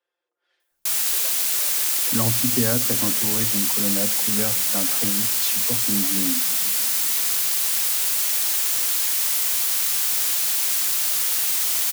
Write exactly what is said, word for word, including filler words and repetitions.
L'amphithéâtre est entouré d'une colonnade couverte d'un treillis qui supporte une glène.